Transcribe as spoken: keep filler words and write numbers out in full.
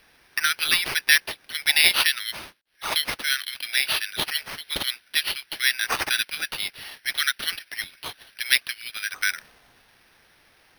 And I believe with that combination of software and automation, a strong focus on digital twin and sustainability, we're going to contribute to make the world a little better.